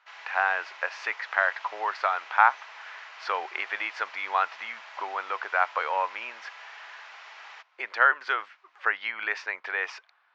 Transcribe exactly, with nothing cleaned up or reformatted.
has a six-part course on P A P, so if it is something you want to do, go and look at that by all means. In terms of, for you listening to this,